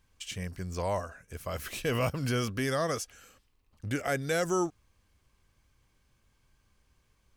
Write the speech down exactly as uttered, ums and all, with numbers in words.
champions are, if, I, if I'm just being honest. Dude, I never